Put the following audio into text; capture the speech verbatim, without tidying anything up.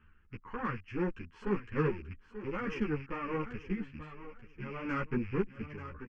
The car jolted so terribly that I should have got off to pieces had I not been hurt for Jabber.